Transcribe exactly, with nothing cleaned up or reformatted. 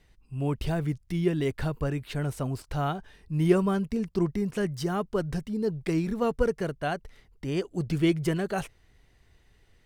मोठ्या वित्तीय लेखापरीक्षण संस्था नियमांतील त्रुटींचा ज्या पद्धतीनं गैरवापर करतात ते उद्वेगजनक आहे.